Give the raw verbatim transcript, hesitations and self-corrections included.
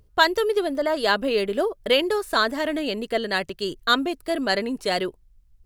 పంతొమ్మిది వందల యాభై ఏడులో రెండో సాధారణ ఎన్నికల నాటికి అంబేద్కర్ మరణించారు.